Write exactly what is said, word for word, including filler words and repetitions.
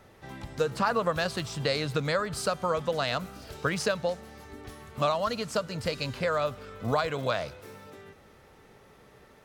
The title of our message today is The Marriage Supper of the Lamb. Pretty simple, but I want to get something taken care of right away.